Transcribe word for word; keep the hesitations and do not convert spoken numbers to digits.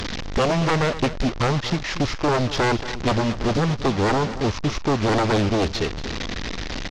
তেলেঙ্গানা একটি আংশিক শুষ্ক অঞ্চল এবং প্রধানত গরম ও শুষ্ক জলবায়ু রয়েছে।